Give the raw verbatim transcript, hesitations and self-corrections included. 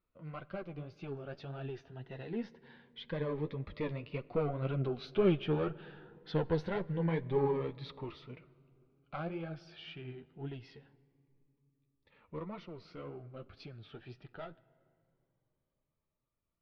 marcate de un stil raționalist-materialist și care au avut un puternic ecou în rândul stoicilor, s-au păstrat numai două discursuri, Arias și Ulise. Urmașul său, mai puțin sofisticat,